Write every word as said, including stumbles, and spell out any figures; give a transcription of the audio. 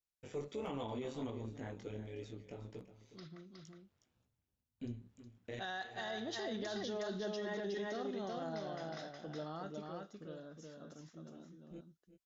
Per fortuna no, io sono contento del mio risultato. Mhm, mhm. Mm. Eh, Eh, eh, invece il viaggio, il viaggio in aereo di ritorno è problematico oppure si fa tranquillamente?